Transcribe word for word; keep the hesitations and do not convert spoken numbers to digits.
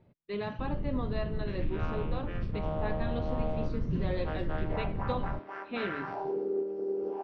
De la parte moderna de Düsseldorf destacan los edificios del arquitecto Herrich.